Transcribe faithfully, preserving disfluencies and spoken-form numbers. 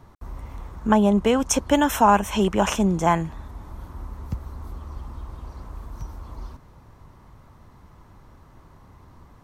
Mae e'n byw tipyn o ffordd heibio Llundain.